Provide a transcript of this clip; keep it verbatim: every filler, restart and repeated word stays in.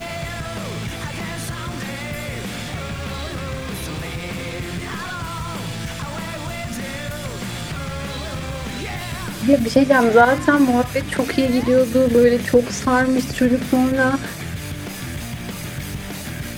Ya bir şey diyeceğim, zaten muhabbet çok iyi gidiyordu, böyle çok sarmış çocuk, sonra